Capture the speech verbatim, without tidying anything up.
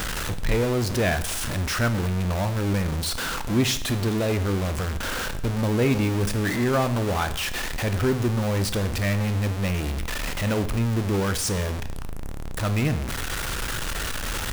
pale as death, and trembling in all her limbs, wished to delay her lover. But Milady, with her ear on the watch, had heard the noise D'Artagnan had made, and opening the door said, "Come in."